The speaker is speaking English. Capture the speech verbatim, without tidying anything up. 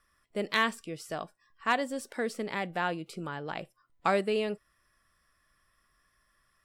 Then ask yourself, how does this person add value to my life? Are they in